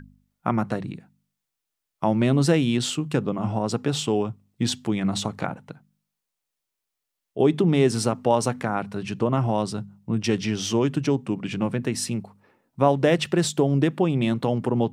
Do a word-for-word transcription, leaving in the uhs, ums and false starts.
a mataria. Ao menos é isso que a dona Rosa Pessoa expunha na sua carta. Oito meses após a carta de Dona Rosa, no dia dezoito de outubro de noventa e cinco, Valdete prestou um depoimento a um promotor